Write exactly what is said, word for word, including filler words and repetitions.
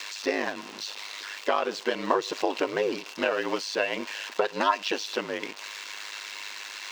sins. God has been merciful to me, Mary was saying, but not just to me.